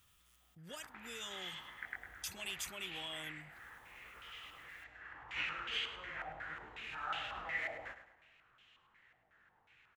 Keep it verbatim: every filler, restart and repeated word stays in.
What will twenty twenty-one